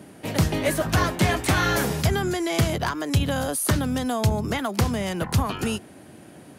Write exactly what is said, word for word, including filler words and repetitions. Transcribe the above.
It's about damn time. In a minute, I'ma need a sentimental man or woman to pump me.